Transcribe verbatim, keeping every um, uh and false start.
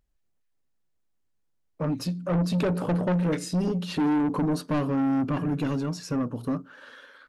Un petit, un petit quatre trois trois classique et on commence par, euh, par le gardien si ça va pour toi.